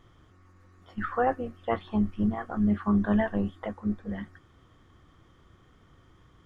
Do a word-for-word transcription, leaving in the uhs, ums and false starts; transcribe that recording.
Se fue a vivir a Argentina, donde fundó la Revista Cultural.